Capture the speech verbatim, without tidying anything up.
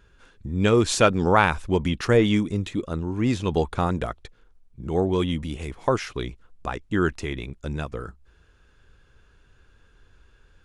No sudden wrath will betray you into unreasonable conduct, nor will you behave harshly by irritating another.